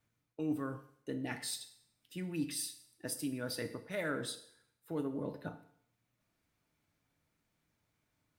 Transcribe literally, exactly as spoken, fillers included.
over the next few weeks as Team U S A prepares for the World Cup.